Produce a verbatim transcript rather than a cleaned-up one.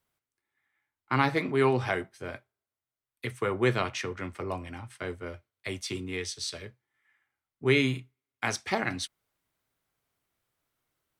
And I think we all hope that if we're with our children for long enough, over eighteen years or so, we, as parents,